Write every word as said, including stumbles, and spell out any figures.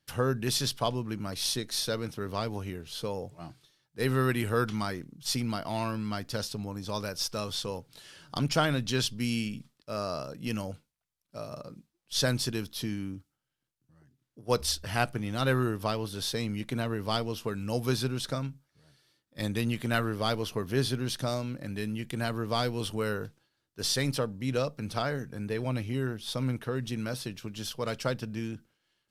heard, this is probably my sixth, seventh revival here. So wow. they've already heard my, seen my arm, my testimonies, all that stuff. So I'm trying to just be, uh, you know, uh, sensitive to right. what's happening. Not every revival is the same. You can have revivals where no visitors come. Right. And then you can have revivals where visitors come. And then you can have revivals where the saints are beat up and tired and they want to hear some encouraging message, which is what I tried to do